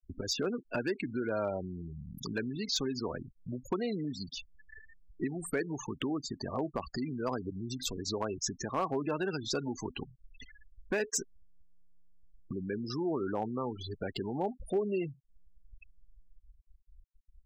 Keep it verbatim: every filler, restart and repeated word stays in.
vous passionne, avec de la, de la musique sur les oreilles. Vous prenez une musique, et vous faites vos photos, et cetera. Vous partez une heure avec de la musique sur les oreilles, et cetera. Regardez le résultat de vos photos. Faites le même jour, le lendemain, ou je ne sais pas à quel moment, prenez